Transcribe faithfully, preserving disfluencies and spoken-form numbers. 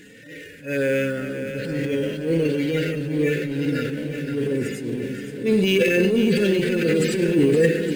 Quindi eh, non vi fare in caso